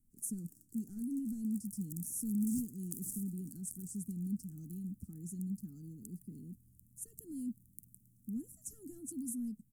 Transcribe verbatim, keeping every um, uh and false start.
So we are going to divide into teams. So immediately it's going to be an us versus them mentality and partisan mentality that we've created. Secondly, what if the town council was like,